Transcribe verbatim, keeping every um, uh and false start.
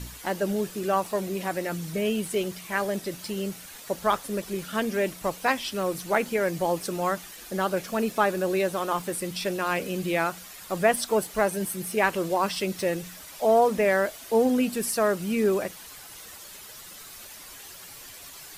At the Murthy Law Firm, we have an amazing, talented team of approximately one hundred professionals right here in Baltimore, another twenty-five in the liaison office in Chennai, India, a West Coast presence in Seattle, Washington, all there only to serve you at